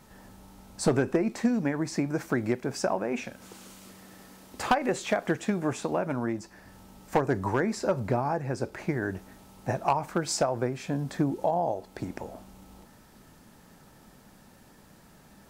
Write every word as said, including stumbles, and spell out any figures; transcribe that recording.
so that they too may receive the free gift of salvation. Titus chapter two verse eleven reads, "For the grace of God has appeared that offers salvation to all people."